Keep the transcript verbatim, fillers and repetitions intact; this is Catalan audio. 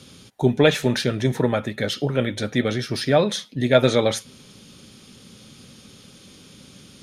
Compleix funcions informàtiques, organitzatives i socials lligades a les